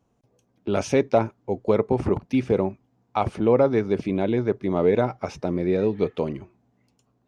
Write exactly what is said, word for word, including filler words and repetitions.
La seta, o cuerpo fructífero, aflora desde finales de primavera hasta mediados de otoño.